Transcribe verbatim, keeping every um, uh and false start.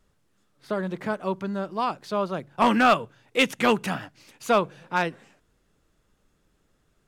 starting to cut open the lock. So I was like, oh no, it's go time. So I